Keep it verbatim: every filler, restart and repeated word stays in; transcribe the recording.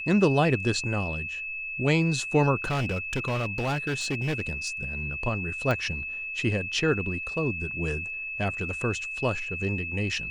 In the light of this knowledge, Wayne's former conduct took on a blacker significance than, upon reflection, she had charitably clothed it with after the first flush of indignation.